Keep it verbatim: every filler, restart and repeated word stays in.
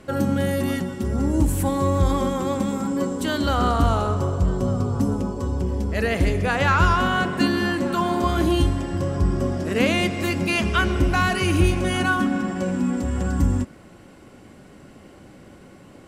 मेरी तूफान चला रह गया दिल तो वहीं रेत के अंदर ही मेरा।